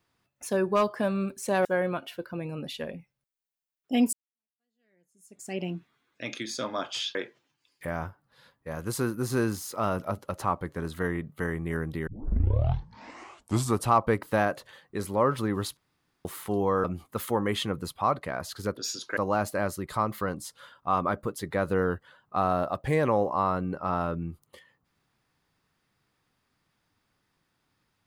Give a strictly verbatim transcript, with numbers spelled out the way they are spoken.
So welcome, Sarah, very much for coming on the show. Thanks. This is exciting. Thank you so much. Great. Yeah. Yeah. This is, this is uh, a, a topic that is very, very near and dear. This is a topic that is largely responsible for um, the formation of this podcast, because at this is the last A S L E conference, um, I put together uh, a panel on um,